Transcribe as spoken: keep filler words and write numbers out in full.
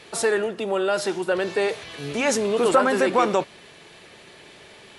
Va a ser el último enlace justamente diez minutos justamente antes de cuando... Que...